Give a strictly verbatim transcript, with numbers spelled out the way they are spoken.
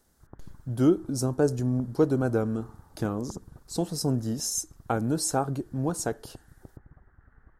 deux impasse du Bois de Madame, quinze, cent soixante-dix à Neussargues-Moissac